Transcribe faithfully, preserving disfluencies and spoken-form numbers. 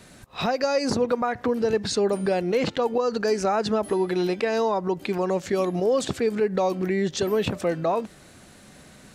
Hi guys, welcome back to another episode of Ganesh talk world. तो guys आज मैं आप लोगों के लिए लेके आया हूँ आप लोग की one of your most favourite dog breed German shepherd dog.